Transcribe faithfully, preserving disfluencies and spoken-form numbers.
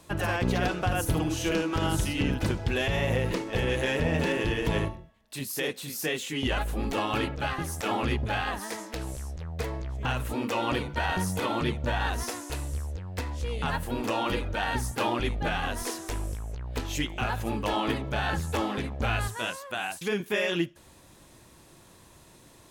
Ta cam, passe ton chemin s'il te plaît. Tu sais, tu sais, je suis à fond dans les basses, dans les basses. À fond dans les basses, dans les basses. À fond dans les basses, dans les basses. Je suis à fond dans les basses, dans les basses, basses, basses. Je vais me faire les...